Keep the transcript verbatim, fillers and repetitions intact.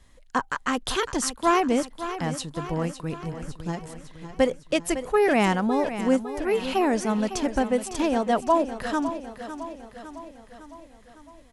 I, I can't describe it, answered the boy, greatly perplexed, but it's a queer animal with three hairs on the tip of its tail that won't come.